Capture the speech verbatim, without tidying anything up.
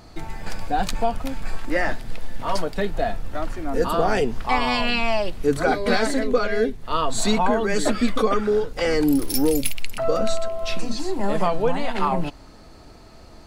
Basketball court? Yeah. I'm gonna take that. It's um, mine. Hey. It's got classic butter, um, secret hungry. recipe caramel, and robust cheese. Did you know if I wouldn't, I'll